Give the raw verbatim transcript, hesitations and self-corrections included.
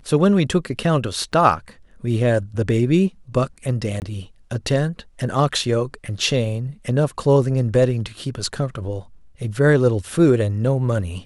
So when we took account of stock, we had the baby, Buck and Dandy, a tent, an ox yoke and chain, enough clothing and bedding to keep us comfortable, a very little food and no money.